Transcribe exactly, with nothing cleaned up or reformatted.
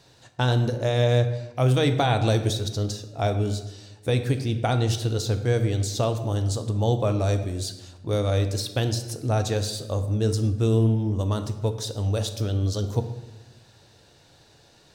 And uh, I was very bad lab assistant. I was very quickly banished to the Siberian salt mines of the mobile libraries, where I dispensed largesse of Mills and Boon, romantic books and westerns and cooked